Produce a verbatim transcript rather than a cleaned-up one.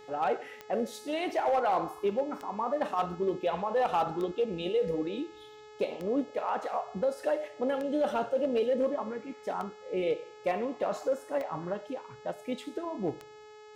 right? And stretch our arms এবং আমাদের হাতগুলোকে আমাদের হাতগুলোকে মেলে ধরি। Can we touch the sky? মানে আমি যদি হাতটাকে মেলে ধরি আমরা কি চাঁদ, can we touch the sky? আমরা কি আকাশকে ছুঁতে পারবো?